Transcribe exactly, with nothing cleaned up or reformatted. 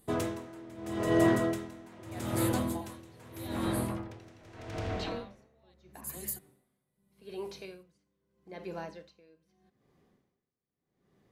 Tubes, feeding tubes, nebulizer tubes.